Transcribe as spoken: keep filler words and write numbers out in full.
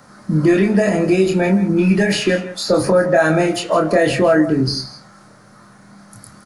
During the engagement, neither ship suffered damage or casualties.